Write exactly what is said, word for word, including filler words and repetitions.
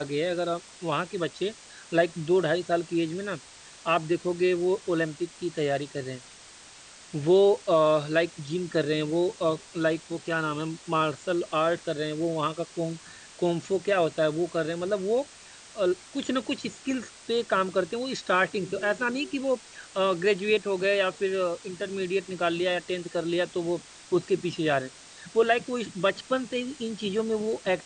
आगे है। अगर आप वहाँ के बच्चे लाइक दो ढाई साल की एज में ना आप देखोगे वो ओलंपिक की तैयारी कर रहे हैं, वो लाइक जिम कर रहे हैं, वो लाइक वो क्या नाम है मार्शल आर्ट कर रहे हैं, वो वहाँ का कोम कोम्फो क्या होता है वो कर रहे हैं। मतलब वो अ, कुछ ना कुछ स्किल्स पे काम करते हैं वो स्टार्टिंग से। ऐसा नहीं कि वो ग्रेजुएट हो गए या फिर इंटरमीडिएट निकाल लिया या टेंथ कर लिया तो वो उसके पीछे जा रहे हैं। वो लाइक वो इस- बचपन से ही इन चीज़ों में वो